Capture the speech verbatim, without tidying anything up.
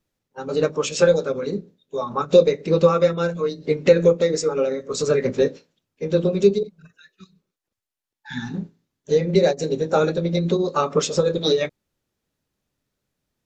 আমরা যেটা প্রসেসরের কথা বলি, তো আমার তো ব্যক্তিগতভাবে আমার ওই ইন্টেল কোরটাই বেশি ভালো লাগে প্রসেসরের ক্ষেত্রে। কিন্তু তুমি যদি হ্যাঁ এএমডি রাজ্যে নিতে, তাহলে তুমি কিন্তু প্রসেসরে তুমি